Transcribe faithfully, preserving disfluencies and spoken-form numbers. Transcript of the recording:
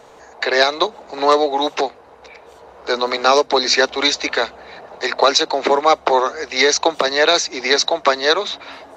creando un nuevo grupo denominado Policía Turística, el cual se conforma por diez compañeras y diez compañeros